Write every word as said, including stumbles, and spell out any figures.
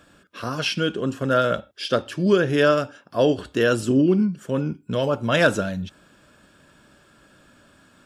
Haarschnitt und von der Statur her auch der Sohn von Norbert Meyer sein.